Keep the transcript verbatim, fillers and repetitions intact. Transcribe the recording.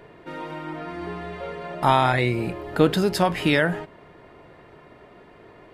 I go to the top here.